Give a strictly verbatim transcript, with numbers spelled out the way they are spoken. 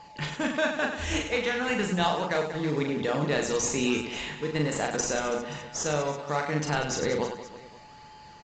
It generally does not work out for you when you don't, as you'll see within this episode. So Croc and Tubbs are able